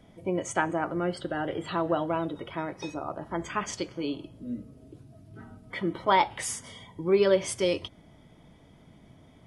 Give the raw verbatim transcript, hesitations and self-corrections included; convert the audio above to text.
The thing that stands out the most about it is how well-rounded the characters are. They're fantastically mm. complex, realistic.